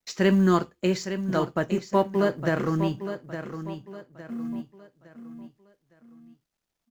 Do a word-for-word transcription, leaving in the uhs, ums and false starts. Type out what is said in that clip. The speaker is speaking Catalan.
extrem nord-est del petit poble de Roní.